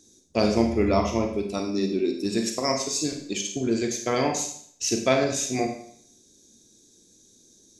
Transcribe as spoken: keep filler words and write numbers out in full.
Par exemple, l'argent, il peut t'amener de- des expériences aussi. Et je trouve les expériences, c'est pas nécessairement